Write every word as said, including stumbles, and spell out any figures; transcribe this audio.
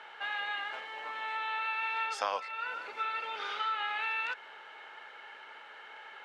Sağ ol.